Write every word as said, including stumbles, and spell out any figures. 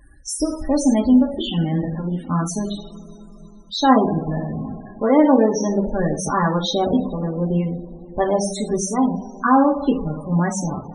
Still personating the fisherman, the Caliph answered, Shahid Ibrahim, whatever lives in the purse I will share equally with you, but as to the slave, I will keep her for myself.